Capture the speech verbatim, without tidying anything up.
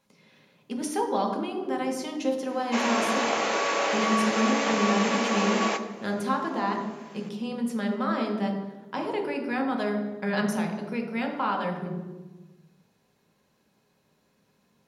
It was so welcoming that I soon drifted away and fell asleep. The next morning, I remembered the dream, and on top of that, it came into my mind that I had a great-grandmother, or I'm sorry, a great-grandfather who